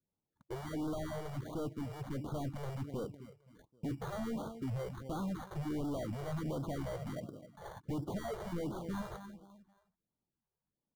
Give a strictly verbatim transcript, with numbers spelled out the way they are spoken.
The one line of the circle is a trap on the foot. Because he holds fast to your leg, you know how much I love that. Because he holds fast